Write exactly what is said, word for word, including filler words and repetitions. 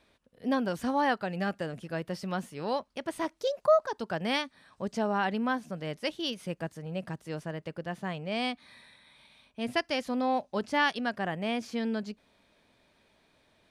なんだろう爽やかになったような気がいたしますよ。やっぱ殺菌効果とかねお茶はありますので、ぜひ生活にね活用されてくださいね。えー、さてそのお茶今からね旬の時期